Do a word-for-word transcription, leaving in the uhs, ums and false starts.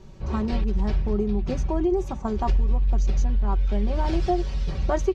स्थानीय विधायक पौड़ी मुकेश कोहली ने सफलतापूर्वक प्रशिक्षण प्राप्त करने वाले पर